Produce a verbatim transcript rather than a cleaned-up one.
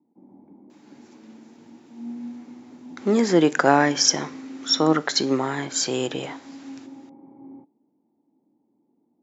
Не зарекайся, сорок седьмая серия.